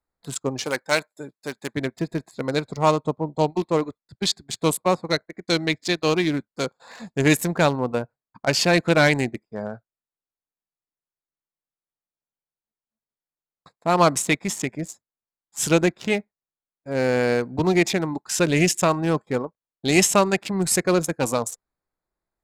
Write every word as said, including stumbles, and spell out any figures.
Düz konuşarak ter te te tepinip tir tir titremeleri Turhal'la topun tombul Torgut tıpış tıpış tosbağal sokaktaki dönmekçiye doğru yürüttü. Nefesim kalmadı. Aşağı yukarı aynıydık ya. Tamam abi sekiz sekiz. Sıradaki eee, bunu geçelim. Bu kısa Lehistanlı'yı okuyalım. Lehistan'da kim yüksek alırsa kazansın.